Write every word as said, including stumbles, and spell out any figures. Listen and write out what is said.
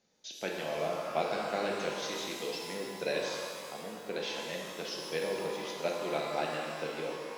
espanyola va tancar l'exercici dos mil tres amb un creixement que supera el registrat durant l'any anterior.